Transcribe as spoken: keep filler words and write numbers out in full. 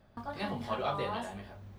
งั้นผมขอดูอัปเดตหน่อยได้ไหมครับ